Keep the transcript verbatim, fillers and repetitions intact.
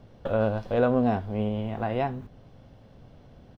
เออเฮ้ยแล้วมึงอ่ะมีอะไรยัง